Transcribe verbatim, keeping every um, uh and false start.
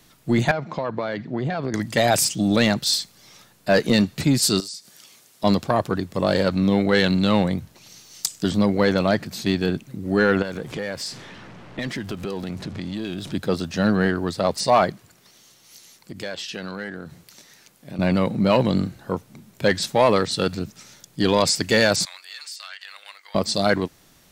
We have carbide, we have the gas lamps uh, in pieces on the property, but I have no way of knowing. There's no way that I could see that where that gas entered the building to be used, because the generator was outside, the gas generator. And I know Melvin, her Peg's father, said that you lost the gas on the inside. You don't want to go outside with